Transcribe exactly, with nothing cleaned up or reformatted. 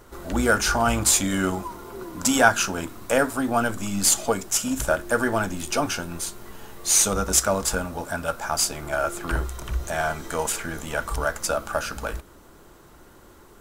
we are trying to deactuate every one of these Hoyt teeth at every one of these junctions so that the skeleton will end up passing uh, through and go through the uh, correct uh, pressure plate.